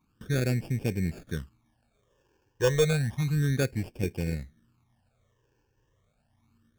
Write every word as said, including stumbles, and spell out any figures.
쾌활한 신사분이시죠. 연배는 선생님과 비슷할 거예요.